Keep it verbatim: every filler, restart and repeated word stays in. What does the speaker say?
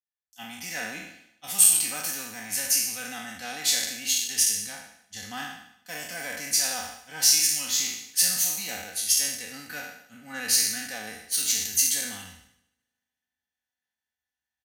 Amintirea lui a fost cultivată de organizații guvernamentale și activiști de stânga, germani, care atrag atenția la rasismul și xenofobia persistente încă în unele segmente ale societății germane.